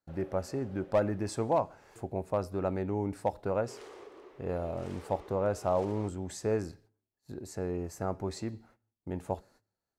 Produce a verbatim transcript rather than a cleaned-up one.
dépasser, de ne pas les décevoir. Il faut qu'on fasse de la Méno une forteresse. Et euh, une forteresse à onze ou seize, c'est impossible. Mais une forteresse